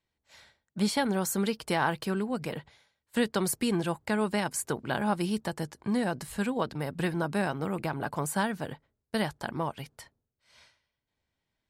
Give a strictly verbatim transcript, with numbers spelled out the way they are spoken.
Vi känner oss som riktiga arkeologer. Förutom spinnrockar och vävstolar har vi hittat ett nödförråd med bruna bönor och gamla konserver, berättar Marit.